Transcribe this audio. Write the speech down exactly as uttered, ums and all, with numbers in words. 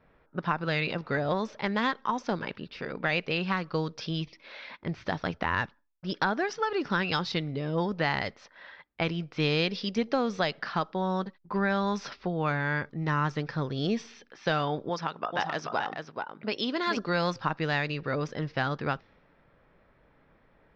the popularity of grills, and that also might be true, right? They had gold teeth and stuff like that. The other celebrity client y'all should know that Eddie did, he did those like coupled grills for Nas and Khalees. So we'll talk about we'll that talk as about well that as well. But even as grills' popularity rose and fell throughout